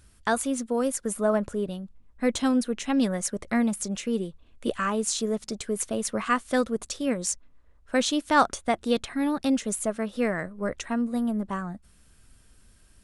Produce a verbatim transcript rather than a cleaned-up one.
Elsie's voice was low and pleading. Her tones were tremulous with earnest entreaty. The eyes she lifted to his face were half filled with tears, for she felt that the eternal interests of her hearer were trembling in the balance.